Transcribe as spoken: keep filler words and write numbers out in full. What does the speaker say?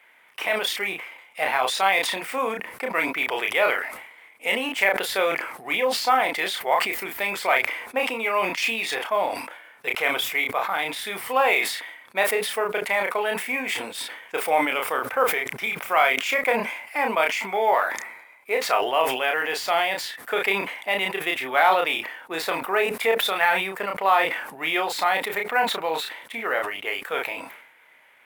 chemistry, and how science and food can bring people together. In each episode, real scientists walk you through things like making your own cheese at home, the chemistry behind soufflés, methods for botanical infusions, the formula for perfect deep-fried chicken, and much more. It's a love letter to science, cooking, and individuality, with some great tips on how you can apply real scientific principles to your everyday cooking.